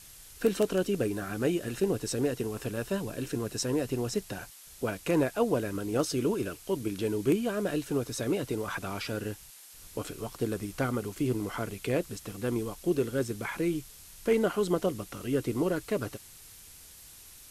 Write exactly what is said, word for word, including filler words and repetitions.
في الفترة بين عامي ألف وتسعمائة وثلاثة وألف وتسعمائة وستة، وكان أول من يصل إلى القطب الجنوبي عام ألف وتسعمائة وأحد عشر. وفي الوقت الذي تعمل فيه المحركات باستخدام وقود الغاز البحري، فإن حزمة البطارية المركبة